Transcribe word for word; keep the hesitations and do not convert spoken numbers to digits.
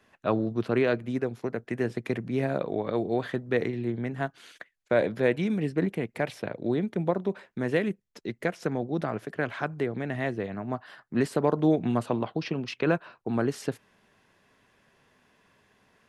أو بطريقة جديدة المفروض أبتدي أذاكر بيها و و واخد بالي منها. ف فدي بالنسبة لي كانت كارثة، ويمكن برضه ما زالت الكارثة موجودة على فكرة لحد يومنا هذا، يعني هم لسه برضه ما صلّحوش المشكلة، هم لسه